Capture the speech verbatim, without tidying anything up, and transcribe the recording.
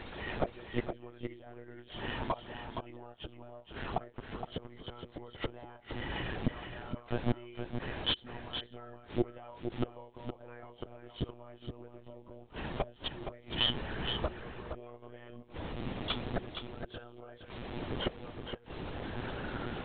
I just did one of these editors on that money working well. I prefer Sony soundboard for that. Now I have the Snowizer without the logo, and I also had a Snowizer with a logo. Has two waves. A little bit more of a man. Let's see what it sounds like.